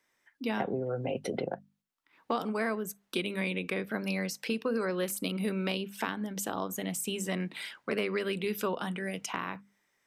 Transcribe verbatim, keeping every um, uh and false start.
yeah. that we were made to do it. Well, and where I was getting ready to go from there is people who are listening who may find themselves in a season where they really do feel under attack.